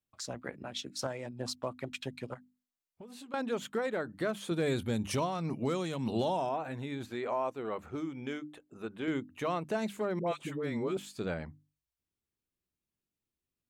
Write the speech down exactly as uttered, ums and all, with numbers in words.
books I've written, I should say, and this book in particular. Well, this has been just great. Our guest today has been John William Law, and he is the author of Who Nuked the Duke. John, thanks very much for being with us today.